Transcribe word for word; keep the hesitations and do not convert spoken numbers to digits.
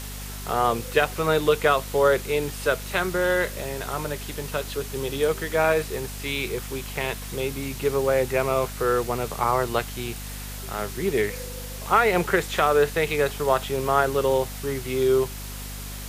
Um, definitely look out for it in September, and I'm going to keep in touch with the Mediocre guys and see if we can't maybe give away a demo for one of our lucky uh, readers. I am Chris Chavez. Thank you guys for watching my little review